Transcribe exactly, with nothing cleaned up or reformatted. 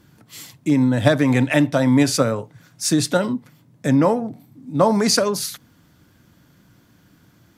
in having an anti-missile system, and no, no missiles